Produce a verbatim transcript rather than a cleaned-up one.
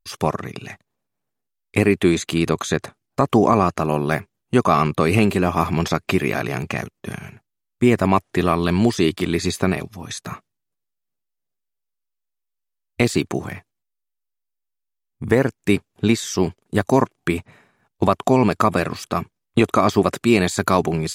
Sporrille. Erityiskiitokset Tatu Alatalolle, joka antoi henkilöhahmonsa kirjailijan käyttöön. Pieta Mattilalle musiikillisista neuvoista. Esipuhe. Vertti, Lissu ja Korppi ovat kolme kaverusta, jotka asuvat pienessä kaupungissa